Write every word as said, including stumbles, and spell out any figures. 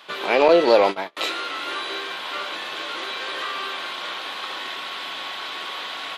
Finally, Little Mac.